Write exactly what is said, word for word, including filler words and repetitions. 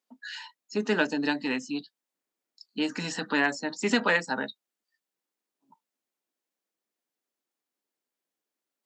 Sí te lo tendrían que decir. Y es que sí se puede hacer, sí se puede saber.